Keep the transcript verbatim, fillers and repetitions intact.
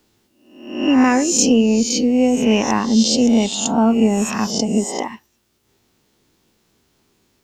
He married T two years later and she lived twelve years after his death.